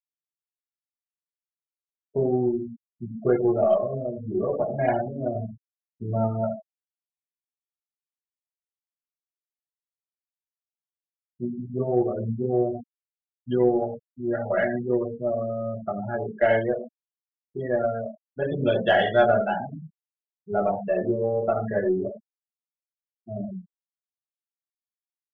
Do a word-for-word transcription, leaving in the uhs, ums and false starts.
Tôi quê tôi ở giữa Quảng Nam mà, mà vô và vô vô ra Hội An vô ờ, tầm hai chục cây á. Cái ờ, nói chung là chạy ra Đà Nẵng là bạn chạy vô Tam Kỳ á. Ờ,